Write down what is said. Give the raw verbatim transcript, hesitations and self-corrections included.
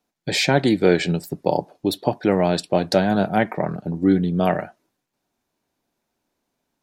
A shaggy version of the bob was popularised by Diana Agron and Rooney Mara.